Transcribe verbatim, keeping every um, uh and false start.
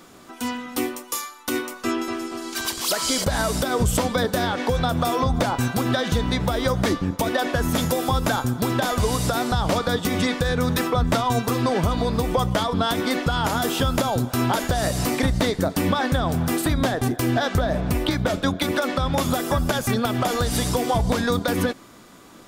Black Bells é o som verde, é a cor na tal lugar. Muita gente vai ouvir, pode até se incomodar. Muita luta na roda, jiu-jiteiro de plantão. Bruno Ramos no vocal, na guitarra Xandão. Até critica, mas não se mete. É Black Bells e o que cantamos acontece na Talense com orgulho decente.